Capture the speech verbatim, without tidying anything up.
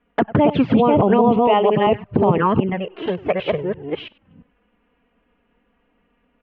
A pledge is one or more valid life points in the next section.